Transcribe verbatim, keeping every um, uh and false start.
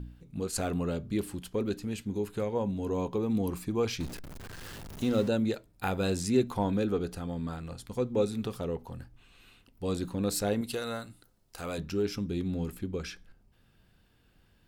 سرمربی فوتبال به تیمش میگفت که آقا مراقب مورفی باشید، این آدم یه عوضی کامل و به تمام معناست، میخواد بازی تو خراب کنه. بازیکن‌ها سعی میکردن توجهشون به این مورفی باشه.